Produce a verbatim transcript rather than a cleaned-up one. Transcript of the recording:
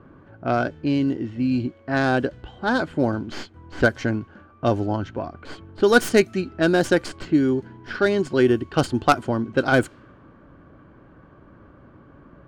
uh, in the Add Platforms section of Launchbox. So let's take the M S X two translated custom platform that I've